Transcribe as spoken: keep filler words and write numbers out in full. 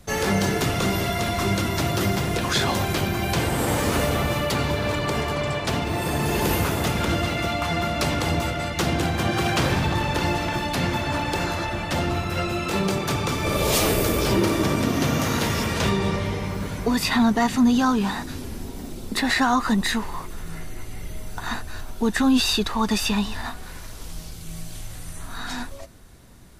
刘少，我欠了白凤的妖缘，这是凹痕之物。我终于洗脱我的嫌疑了。